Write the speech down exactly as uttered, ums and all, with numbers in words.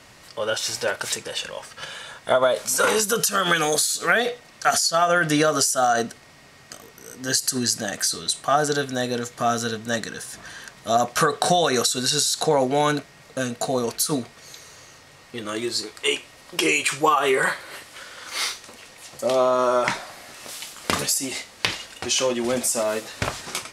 Oh, that's just there. I could take that shit off. Alright, so here's the terminals, right? I soldered the other side. This to his neck. So it's positive, negative, positive, negative. Uh, per coil. So this is coil one and coil two. You know, using eight gauge wire. Uh, let me see to show you inside.